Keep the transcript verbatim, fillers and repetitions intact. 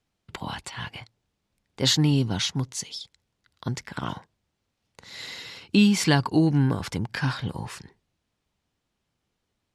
Februartage. Der Schnee war schmutzig und grau. Is lag oben auf dem Kachelofen.